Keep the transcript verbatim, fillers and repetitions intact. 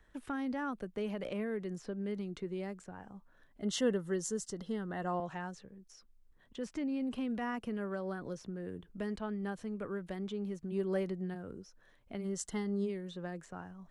to find out that they had erred in submitting to the exile, and should have resisted him at all hazards. Justinian came back in a relentless mood, bent on nothing but revenging his mutilated nose and his ten years of exile.